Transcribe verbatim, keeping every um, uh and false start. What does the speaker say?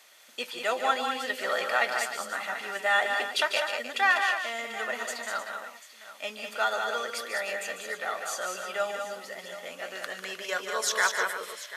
If you don't want to use it, if you're like, I just, I'm not happy with that, you can chuck it in the trash and nobody has to know. And you've got a little experience under your belt, so you don't lose anything other than maybe a little scrap of